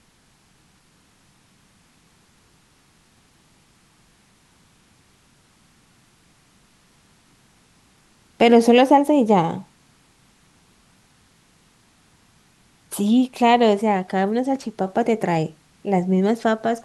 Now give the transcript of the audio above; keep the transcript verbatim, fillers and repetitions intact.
Pero solo salsa y ya. Sí, claro, o sea, cada una salchipapa te trae las mismas papas